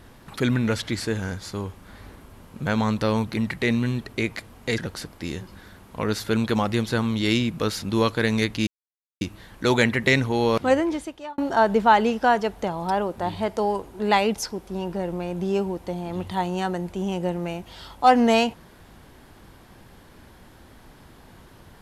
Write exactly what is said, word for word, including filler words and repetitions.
Film industry से हैं, सो मैं मानता हूँ कि इंटरटेनमेंट एक एज रख सकती है, और इस फिल्म के माध्यम से हम यही बस दुआ करेंगे कि लोग एंटरटेन हो। मदन, जैसे कि हम दिवाली का जब त्यौहार होता है तो लाइट्स होती हैं घर में, दिए होते हैं, मिठाइयाँ बनती हैं घर में, और नए